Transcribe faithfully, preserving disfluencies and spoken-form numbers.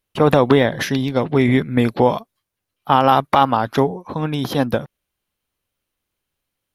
肖特维尔是一个位于美国阿拉巴马州亨利县的